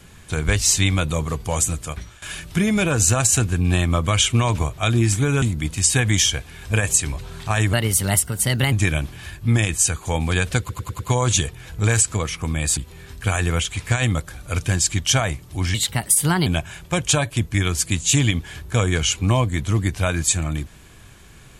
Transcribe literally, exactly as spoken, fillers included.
To je već svima dobro poznato. Primjera za sad nema baš mnogo, ali izgleda ih biti sve više. Recimo, ajvar iz Leskovca je brendiran, med sa Homolja, takođe, leskovačko meso, kraljevački kajmak, rtanjski čaj, užička slanina, pa čak i pirotski ćilim, kao i još mnogi drugi tradicionalni